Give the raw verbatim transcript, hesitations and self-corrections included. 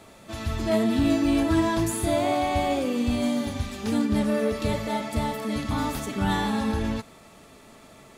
Then hear me when I'm saying you'll never get that damn thing off the ground.